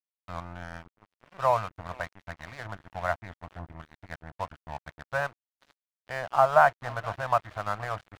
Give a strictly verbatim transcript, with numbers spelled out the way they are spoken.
τον ε, ρόλο της Ευρωπαϊκής Εισαγγελίας με τις υπογραφίες που έχουν δημιουργηθεί για την υπόθεση του ΟΠΕΚΕΠΕ, ε, αλλά και με το θέμα της ανανέωσης